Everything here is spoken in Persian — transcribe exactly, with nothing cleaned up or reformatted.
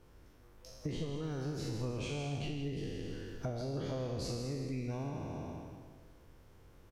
ایشون از سفارشان که یک حراسانی بینا